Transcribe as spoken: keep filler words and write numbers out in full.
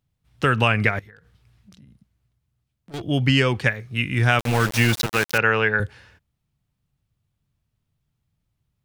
third line guy here. We'll, we'll be okay. You, you have more juice, as I said earlier.